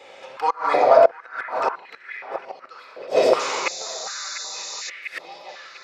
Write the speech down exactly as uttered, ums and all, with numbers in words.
Por